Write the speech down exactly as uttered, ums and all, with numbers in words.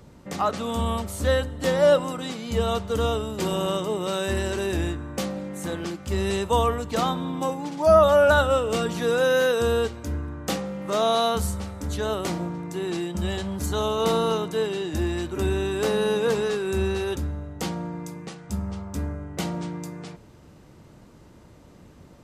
عدوك سدوري أدرائي celle qui vole comme la jette vas tjabden en så det drød.